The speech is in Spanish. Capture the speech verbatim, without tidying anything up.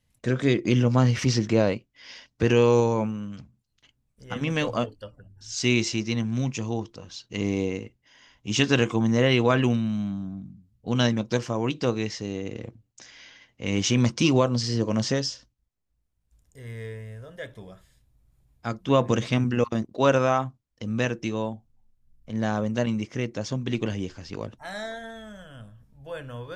Creo que es lo más difícil que hay. Pero mm, Y a hay mí me... muchos a- gustos. sí, sí, tienes muchos gustos. Eh, y yo te recomendaría igual un... uno de mi actor favorito que es eh, eh, James Stewart, no sé si lo conoces. Eh, ¿dónde actúa? Actúa, por ejemplo, en Cuerda, en Vértigo, en La Ventana Indiscreta. Son películas viejas igual. Ah, bueno,